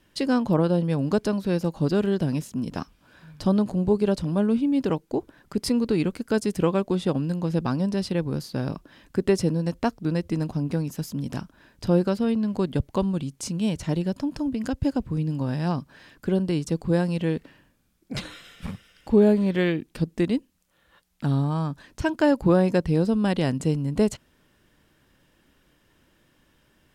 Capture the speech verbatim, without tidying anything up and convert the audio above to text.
시간 걸어다니며 온갖 장소에서 거절을 당했습니다. 저는 공복이라 정말로 힘이 들었고 그 친구도 이렇게까지 들어갈 곳이 없는 것에 망연자실해 보였어요. 그때 제 눈에 딱 눈에 띄는 광경이 있었습니다. 저희가 서 있는 곳 옆 건물 이 층에 자리가 텅텅 빈 카페가 보이는 거예요. 그런데 이제 고양이를 고양이를 곁들인 아 창가에 고양이가 대여섯 마리 앉아있는데